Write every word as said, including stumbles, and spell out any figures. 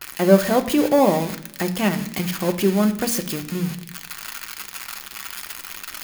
I will help you all I can and hope you won't persecute me.